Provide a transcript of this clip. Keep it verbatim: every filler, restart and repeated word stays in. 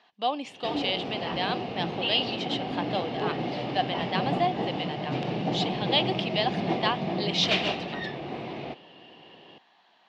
בואו נזכור שיש בן אדם מאחורי מי ששלחה את ההודעה, והבן אדם הזה זה בן אדם שהרגע קיבל החלטה לשנות משהו.